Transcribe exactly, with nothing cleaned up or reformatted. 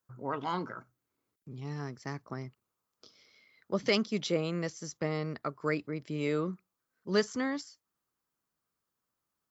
or longer. Yeah, exactly. Well, thank you, Jane. This has been a great review. Listeners,